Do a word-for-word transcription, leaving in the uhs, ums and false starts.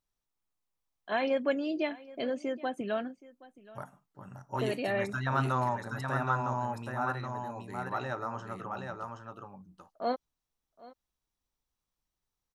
Ay, es bonilla. Eso sí es vacilona. Bueno, pues nada. Oye, que Debería me está verla. llamando, que me está llamando mi madre, que me tengo que ir, ¿vale? Hablamos en otro momento. Oh,